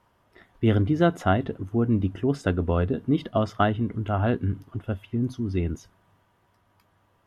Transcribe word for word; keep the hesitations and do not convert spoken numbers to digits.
Während dieser Zeit wurden die Klostergebäude nicht ausreichend unterhalten und verfielen zusehends.